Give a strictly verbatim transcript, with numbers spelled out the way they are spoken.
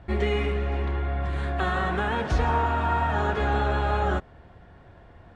I'm a child.